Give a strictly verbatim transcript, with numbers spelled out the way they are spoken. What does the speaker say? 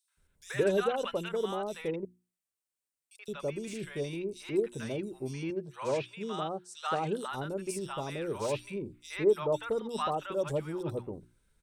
બે હજાર પંદરમાં તેણી તબીબી શ્રેણી એક નઈ ઉમ્મીદ રોશનીમાં સાહિલ આનંદની સામે રોશની એક ડોક્ટરનું પાત્ર ભજવ્યું હતું.